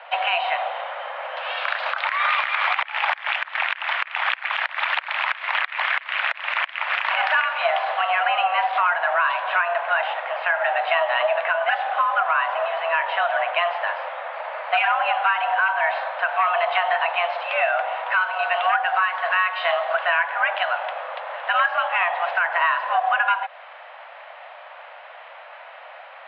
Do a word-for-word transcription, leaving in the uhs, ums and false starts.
It's obvious when you're leaning this far to the right, trying to push a conservative agenda, and you become this polarizing using our children against us. They are only inviting others to form an agenda against you, causing even more divisive action within our curriculum. The Muslim parents will start to ask, well, what about the